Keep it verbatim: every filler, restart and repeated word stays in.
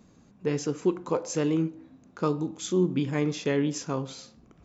There IS A Food Court Selling Kalguksu behind Sherry's House